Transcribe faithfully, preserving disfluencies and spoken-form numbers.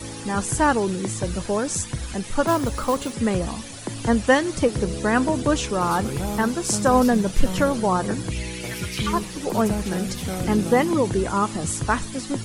"Now saddle me," said the horse, "and put on the coat of mail, and then take the bramble bush rod, and the stone, and the pitcher of water, and the pot of ointment, and then we'll be off as fast as we